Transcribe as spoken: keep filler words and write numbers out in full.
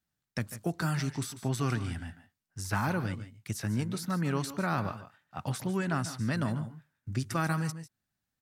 tak v okamžiku spozornieme. Zároveň, keď sa niekto s nami rozpráva a oslovuje nás menom, vytvárame